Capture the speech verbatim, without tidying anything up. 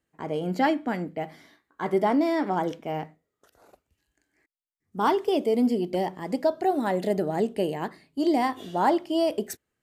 அதை என்ஜாய் பண்ணிட்டு அதுதானே வாழ்க்கை. வாழ்க்கையை தெரிஞ்சுக்கிட்டு அதுக்கப்புறம் வாழ்கிறது வாழ்க்கையா, இல்லை வாழ்க்கையை எக்ஸ்